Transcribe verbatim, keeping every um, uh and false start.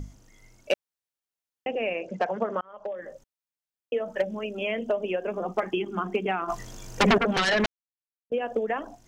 que, que está conformada por dos, tres movimientos y otros dos partidos más que ya se sumaron a la candidatura.